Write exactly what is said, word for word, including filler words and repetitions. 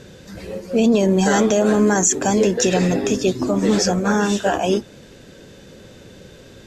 Bene iyo mihanda yo mu mazi kandi igira amategeko mpuzamahanga ayigenga